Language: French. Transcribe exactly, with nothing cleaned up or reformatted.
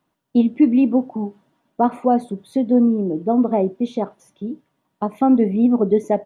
Il publie beaucoup, parfois sous pseudonyme d'Andreï Pecherski, afin de vivre de sa plume.